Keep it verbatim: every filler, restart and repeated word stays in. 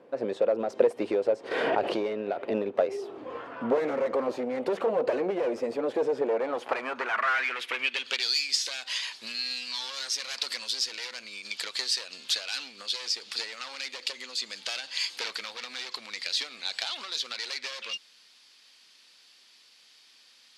Las emisoras más prestigiosas aquí en, la, en el país. Bueno, reconocimientos como tal en Villavicencio no es que se celebren los premios de la radio, los premios del periodista, no hace rato que no se celebran ni, ni creo que se, se harán, no sé, sería una buena idea que alguien los inventara, pero que no fuera un medio de comunicación. A cada uno le sonaría la idea de pronto.